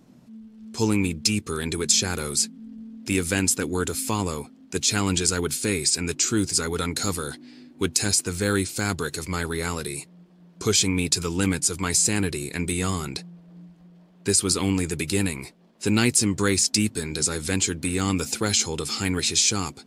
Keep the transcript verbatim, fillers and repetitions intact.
pulling me deeper into its shadows. The events that were to follow, the challenges I would face, and the truths I would uncover would test the very fabric of my reality, pushing me to the limits of my sanity and beyond. This was only the beginning. The night's embrace deepened as I ventured beyond the threshold of Heinrich's shop,